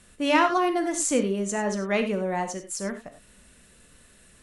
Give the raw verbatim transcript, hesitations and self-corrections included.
The outline of the city is as irregular as its surface.